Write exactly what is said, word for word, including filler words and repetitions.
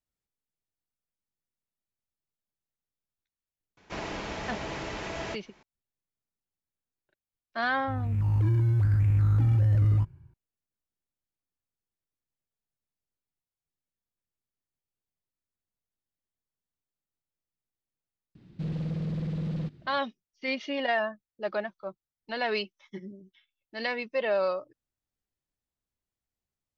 Ah, sí, sí. Ah, ah, sí, sí, la, la conozco. No la vi. No la vi, pero